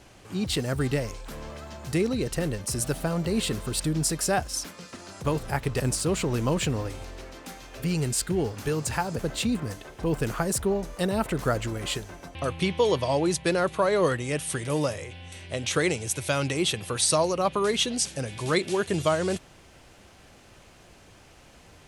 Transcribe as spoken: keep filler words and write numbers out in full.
each and every day. Daily attendance is the foundation for student success, both academic and social-emotionally. Being in school builds habit of achievement, both in high school and after graduation. Our people have always been our priority at Frito-Lay, and training is the foundation for solid operations and a great work environment.